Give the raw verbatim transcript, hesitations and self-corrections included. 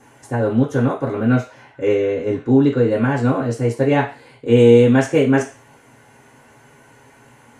gustado mucho, ¿no? Por lo menos eh, el público y demás, ¿no? Esta historia, eh, más que... más